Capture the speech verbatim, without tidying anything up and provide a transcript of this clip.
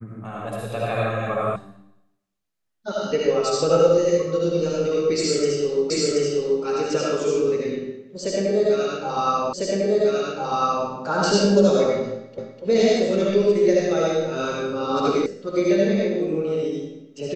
আহ, ব্যস্ততার কারণে করা হয়। না দেখো, আসল কথা বলতে এখন তো তুমি জানো যে অফিস রয়েছে, তো অফিস রয়েছে তো কাজের চাপ প্রচুর উপর থেকে। তো সেখানে গিয়ে আহ, সেখানে গিয়ে আহ, গান সেরকম করা হয় না। তবে হ্যাঁ, যখন একটু ফ্রি টাইম পাই আহ, কিংবা আমাকে তো এই টাইমে একটু গুনগুনিয়ে নিই। যেহেতু